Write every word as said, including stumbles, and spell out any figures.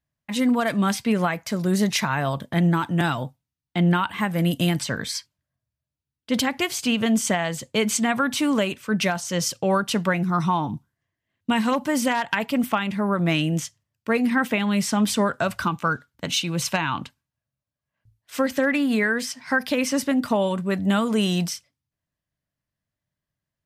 Imagine what it must be like to lose a child and not know, and not have any answers. Detective Stevens says it's never too late for justice or to bring her home. My hope is that I can find her remains, bring her family some sort of comfort that she was found. For thirty years, her case has been cold with no leads.